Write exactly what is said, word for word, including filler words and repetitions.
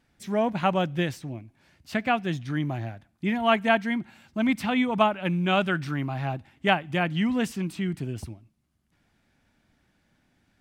robe? How about this one? Check out this dream I had. You didn't like that dream? Let me tell you about another dream I had. Yeah, Dad, you listen to to this one.